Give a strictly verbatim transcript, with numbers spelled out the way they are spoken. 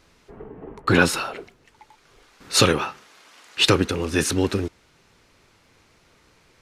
グラザール。それは人々の絶望と